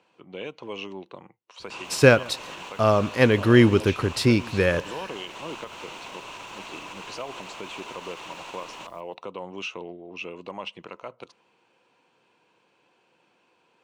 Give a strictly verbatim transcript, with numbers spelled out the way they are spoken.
до этого жил там в соседнем accept um, and agree with the critique that ну и как-то типа, окей, написал там статью про Бэтмена, классно. А вот когда он вышел уже в домашний прокат, так